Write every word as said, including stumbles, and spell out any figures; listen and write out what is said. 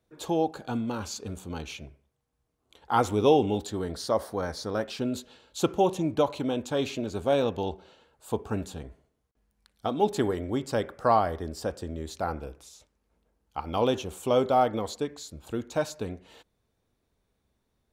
Torque and mass information. As with all Multiwing software selections, supporting documentation is available for printing. At Multiwing, we take pride in setting new standards. Our knowledge of flow diagnostics and through testing